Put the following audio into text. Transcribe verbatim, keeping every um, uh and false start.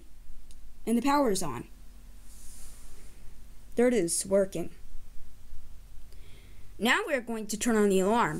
And the power is on. There it is, working. Now we're going to turn on the alarm.